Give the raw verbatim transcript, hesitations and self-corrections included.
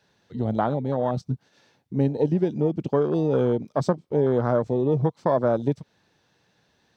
Johan Lange var mere overraskende. Men alligevel noget bedrøvet. Øh, og så øh, har jeg jo fået noget hug for at være lidt